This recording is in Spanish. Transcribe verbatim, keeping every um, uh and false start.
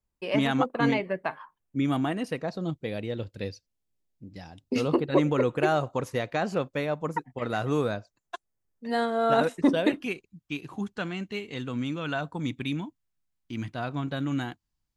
Esa Mi, es ama- otra mi, anécdota. mi mamá en ese caso nos pegaría a los tres. Ya, todos los que están involucrados, por si acaso, pega por, si- por las dudas. No. ¿Sabe- ¿Sabes que, que justamente el domingo hablaba con mi primo y me estaba contando una